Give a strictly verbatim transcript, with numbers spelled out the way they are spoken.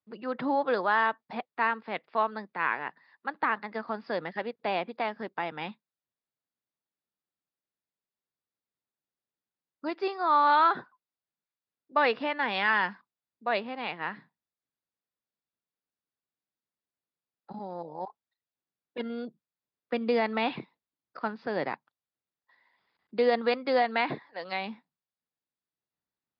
ยูทูบ หรือว่าแพะ ตามแพลตฟอร์มต่าง ๆ อะ มันต่างกันกับคอนเสิร์ตไหมคะพี่แต่? พี่แต่เคยไปไหม? เฮ้ย จริงเหรอ? บ่อยแค่ไหนอะ? บ่อยแค่ไหนคะ? โอ้โฮ เป็น เป็นเดือนไหม? คอนเสิร์ตอะ เดือนเว้นเดือนไหม หรือไง?